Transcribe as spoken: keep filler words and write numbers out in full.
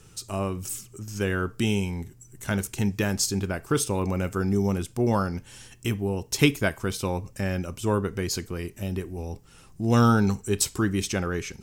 of their being kind of condensed into that crystal. And whenever a new one is born, it will take that crystal and absorb it basically, and it will learn its previous generation.